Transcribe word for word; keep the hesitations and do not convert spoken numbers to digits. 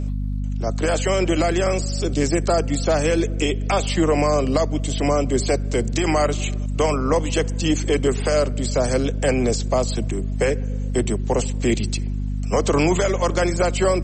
La création de l'Alliance des États du Sahel est assurément l'aboutissement de cette démarche dont l'objectif est de faire du Sahel un espace de paix et de prospérité. Notre nouvelle organisation